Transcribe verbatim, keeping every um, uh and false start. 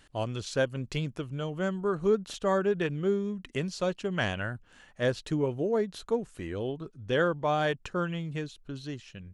On the seventeenth of November, Hood started and moved in such a manner as to avoid Schofield, thereby turning his position.